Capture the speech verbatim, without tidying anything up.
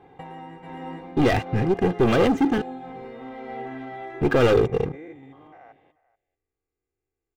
Iya, nah gitu, lumayan sih. Ini kalau